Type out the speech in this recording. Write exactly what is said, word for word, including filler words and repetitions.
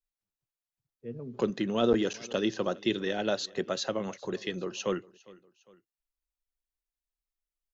Era un continuado y asustadizo batir de alas que pasaban oscureciendo el sol.